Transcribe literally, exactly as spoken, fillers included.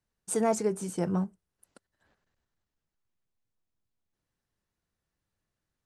现在这个季节吗？